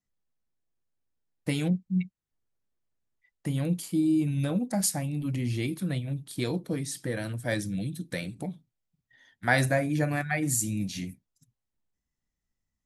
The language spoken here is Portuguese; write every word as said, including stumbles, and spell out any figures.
Tem um, tem um que não tá saindo de jeito nenhum, que eu tô esperando faz muito tempo, mas daí já não é mais indie.